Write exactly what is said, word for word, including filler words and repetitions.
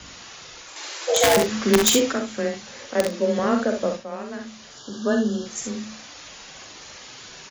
Чай, включи кафе, от бумага попала в больницу.